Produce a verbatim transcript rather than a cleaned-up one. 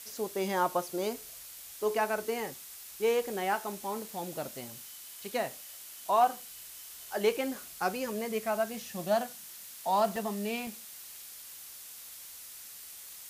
होते हैं आपस में तो क्या करते हैं, ये एक नया कंपाउंड फॉर्म करते हैं, ठीक है। और लेकिन अभी हमने देखा था कि शुगर और जब हमने